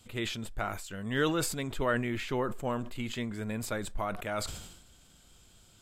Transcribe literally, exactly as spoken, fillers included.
Communications Pastor, and you're listening to our new short-form teachings and insights podcast